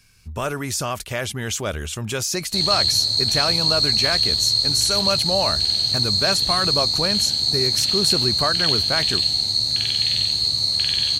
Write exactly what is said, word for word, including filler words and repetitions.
Buttery soft cashmere sweaters from just sixty bucks, Italian leather jackets, and so much more. And the best part about Quince, they exclusively partner with Factory.